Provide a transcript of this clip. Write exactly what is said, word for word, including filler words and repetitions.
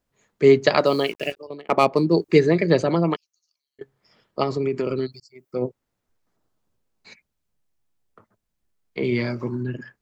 Beca atau naik travel, naik apa pun tuh biasanya kerjasama sama langsung diturunin di situ. Iya bener.